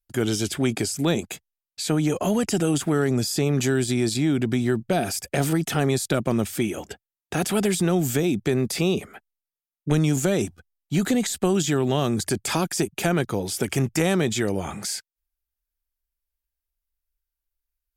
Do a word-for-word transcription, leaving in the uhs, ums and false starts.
good as its weakest link. So you owe it to those wearing the same jersey as you to be your best every time you step on the field. That's why there's no vape in team. When you vape, you can expose your lungs to toxic chemicals that can damage your lungs.